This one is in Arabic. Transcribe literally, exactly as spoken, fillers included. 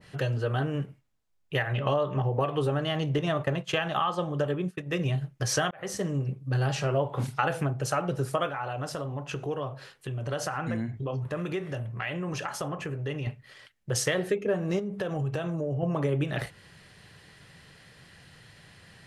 كان زمان يعني اه ما هو برضه زمان يعني الدنيا ما كانتش يعني اعظم مدربين في الدنيا، بس انا بحس ان ملهاش علاقه. عارف، ما انت ساعات بتتفرج على مثلا ماتش كوره في المدرسه عندك مم. تبقى مهتم جدا مع انه مش احسن ماتش في الدنيا، بس هي الفكره ان انت مهتم وهم جايبين